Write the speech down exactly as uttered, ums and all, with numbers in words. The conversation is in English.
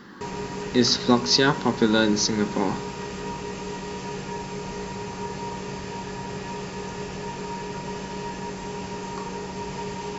Is Floxia popular in Singapore?